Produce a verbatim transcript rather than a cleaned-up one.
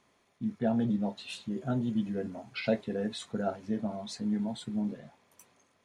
Il permet d'identifier individuellement chaque élève scolarisé dans l'enseignement secondaire.